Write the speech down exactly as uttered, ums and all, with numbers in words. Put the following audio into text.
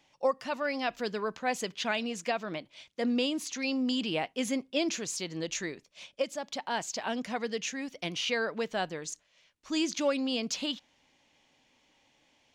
or covering up for the repressive Chinese government. The mainstream media isn't interested in the truth. It's up to us to uncover the truth and share it with others. Please join me in taking